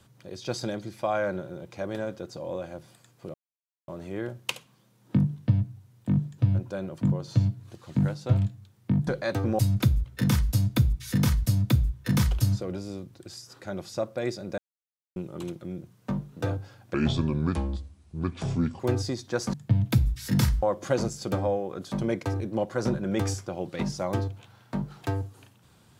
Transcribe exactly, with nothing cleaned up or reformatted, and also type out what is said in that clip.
It's just an amplifier and a cabinet, that's all I have put on here. And then of course the compressor to add more. So this is this kind of sub bass, and then um, um, yeah, bass in the mid mid frequencies, just more presence to the whole, to make it more present in the mix, the whole bass sound.